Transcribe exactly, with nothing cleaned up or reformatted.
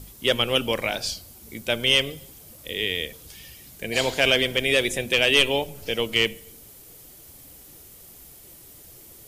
y a Manuel Borrás. Y también eh, tendríamos que dar la bienvenida a Vicente Gallego, pero que